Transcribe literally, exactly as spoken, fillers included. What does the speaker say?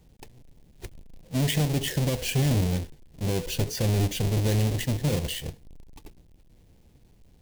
Musiał być chyba przyjemny, bo przed samym przebudzeniem uśmiechnęła się.